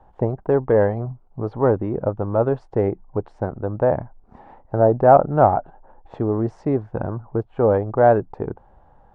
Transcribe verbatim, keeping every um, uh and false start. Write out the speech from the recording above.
think their bearing was worthy of the mother state which sent them there, and I doubt not she will receive them with joy and gratitude.